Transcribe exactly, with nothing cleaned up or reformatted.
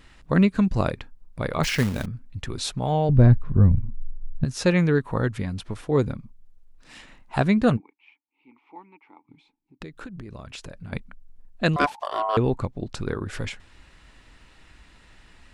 Barney complied by ushering them into a small back room and setting the required viands before them, having done which he informed the travelers that they could be lodged that night and left the able couple to their refreshment.